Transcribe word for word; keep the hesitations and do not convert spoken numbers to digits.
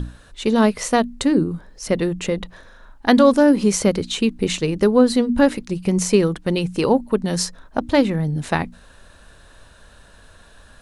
"She likes that too," said Uhtred, and although he said it sheepishly, there was imperfectly concealed beneath the awkwardness a pleasure in the fact.